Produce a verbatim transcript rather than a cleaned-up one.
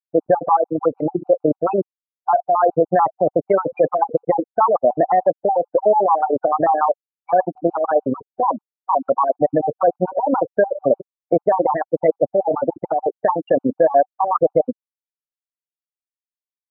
to jump out and we can instantly brief advisors, national security advisor Jake Sullivan, and of course all eyes are now on the Iranian response on the Biden administration, which almost certainly is going to have to take the form of economic sanctions uh, targeting